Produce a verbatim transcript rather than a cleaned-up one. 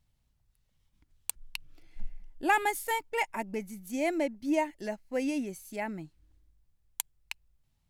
Lãmesẽ kple agbedzidie mebia le ƒe yeye sia me.